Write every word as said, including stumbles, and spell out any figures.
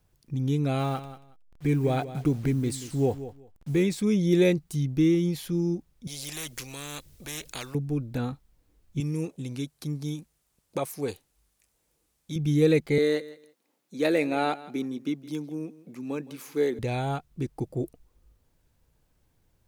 Ningenga beluwa dobe mesuo. Beyinsuu yilɛ nti beyinsuu yiyilɛ juma be alobo dan inu linge kingi kpafue. Ibi yɛlɛkɛ yalɛnga beni bebiengu juma difue daa bekoko.